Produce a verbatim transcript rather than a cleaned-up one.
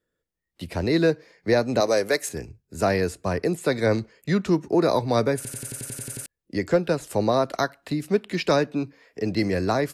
Die Kanäle werden dabei wechseln, sei es bei Instagram, YouTube oder auch mal bei F. Ihr könnt das Format aktiv mitgestalten, indem ihr live